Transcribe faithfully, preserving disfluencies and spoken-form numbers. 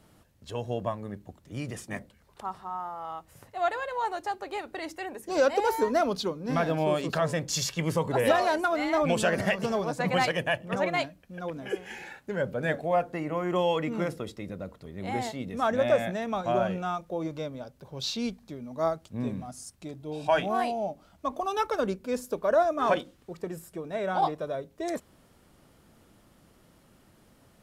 情報番組っぽくていいですねということ。はは。我々もあのちゃんとゲームプレイしてるんですけどね。やってますよね、もちろんね。まあでもいかんせん知識不足で。いやいや、申し訳ない。申し訳ない。申し訳ない。でもやっぱね、こうやっていろいろリクエストしていただくとね、嬉しいですね。まあありがたいですね。まあいろんなこういうゲームやってほしいっていうのが来てますけども、まあこの中のリクエストからまあお一人ずつ今日ね選んでいただいて。